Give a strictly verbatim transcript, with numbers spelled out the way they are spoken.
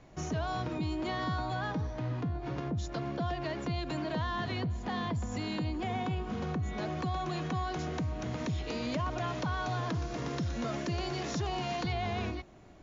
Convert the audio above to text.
Все меняла, чтоб только тебе нравится сильней. Знакомый путь, и я пропала, но ты не жалей.